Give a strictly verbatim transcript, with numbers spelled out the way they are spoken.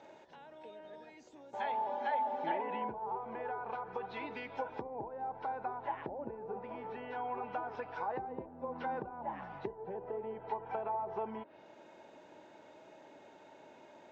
मेरी मां मेरा रब जी दी कुखों होया पैदा ओने जिंदगी जीउण दा सिखाया इको कायदा जिथे तेरी पुत्रा जमीन